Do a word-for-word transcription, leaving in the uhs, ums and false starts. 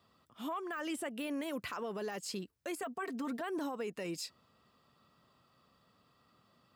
हम नालीसँ गेन नहि उठाबयवला छी। ओहिसँ बड़ दुर्गन्ध अबैत अछि।